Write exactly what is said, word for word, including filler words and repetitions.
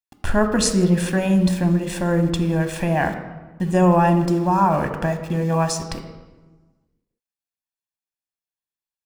purposely refrained from referring to your fare, though I am devoured by curiosity.